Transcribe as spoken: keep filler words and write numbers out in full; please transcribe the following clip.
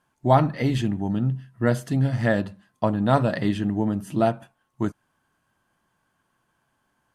One Asian woman resting her head on another Asian woman 's lap with